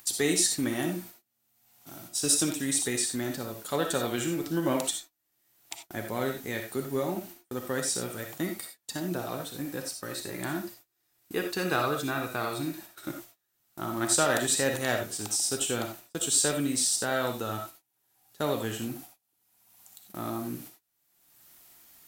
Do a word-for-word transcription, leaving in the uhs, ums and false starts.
space command, uh, System three space command tele color television with remote. I bought it at Goodwill for the price of, I think, ten dollars. I think that's the price tag on it. Yep, ten dollars, not a thousand. um, when I saw it, I just had to have it because it's such a such a seventies styled uh, television. Um,